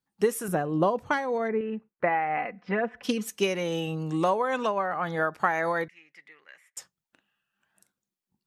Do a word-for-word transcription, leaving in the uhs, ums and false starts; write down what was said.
This is a low priority that just keeps getting lower and lower on your priority to-do list.